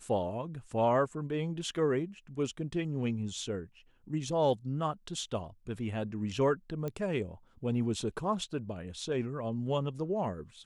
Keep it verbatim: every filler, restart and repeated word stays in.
Fogg, far from being discouraged, was continuing his search, resolved not to stop if he had to resort to Macao, when he was accosted by a sailor on one of the wharves.